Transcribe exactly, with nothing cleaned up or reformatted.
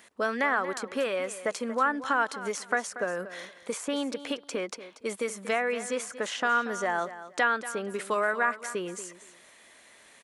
Well, now it appears that in one part of this fresco, the scene depicted is this very Ziska Charmazel dancing before Araxes.